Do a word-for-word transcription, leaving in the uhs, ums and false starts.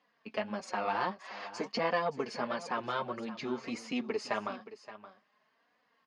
menyelesaikan masalah secara bersama-sama menuju visi bersama.